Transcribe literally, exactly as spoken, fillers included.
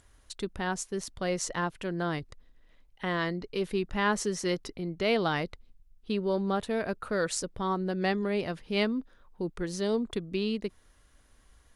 to pass this place after night, and if he passes it in daylight, he will mutter a curse upon the memory of him who presumed to be the